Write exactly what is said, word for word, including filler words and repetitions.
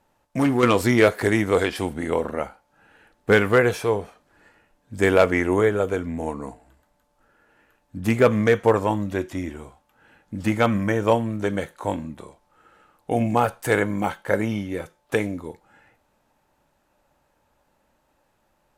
Muy buenos días, querido Jesús Vigorra. Perversos de la viruela del mono. Díganme por dónde tiro, díganme dónde me escondo. Un máster en mascarillas tengo